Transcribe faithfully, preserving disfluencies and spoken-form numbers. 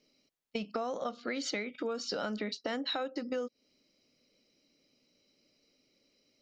The goal of research was to understand how to build